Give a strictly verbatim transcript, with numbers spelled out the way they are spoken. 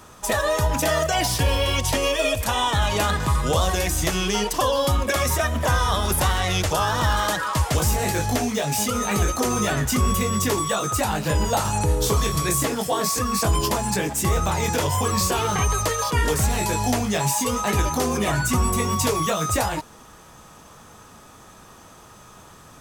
将就的失去他呀，我的心里痛得像刀在刮。我心爱的姑娘，心爱的姑娘，今天就要嫁人啦！手里捧着鲜花，身上穿着洁白的婚纱。我心爱的姑娘，心爱的姑娘，今天就要嫁人。